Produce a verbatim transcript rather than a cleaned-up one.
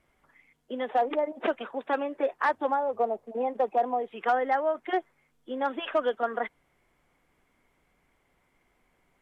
y nos había dicho que justamente ha tomado conocimiento que han modificado el aboque y nos dijo que con respecto